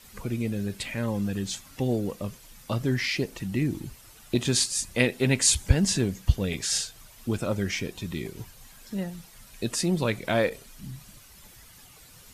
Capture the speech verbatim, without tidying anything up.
putting it in a town that is full of other shit to do. It's just an expensive place with other shit to do. Yeah. It seems like I...